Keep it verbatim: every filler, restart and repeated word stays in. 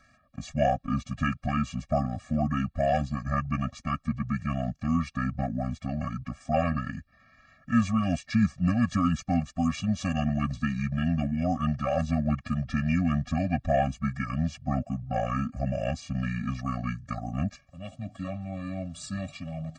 The swap is to take place as part of a four-day pause that had been expected to begin on Thursday but was delayed to Friday. Israel's chief military spokesperson said on Wednesday evening the war in Gaza would continue until the pause begins, brokered by Hamas and the Israeli government.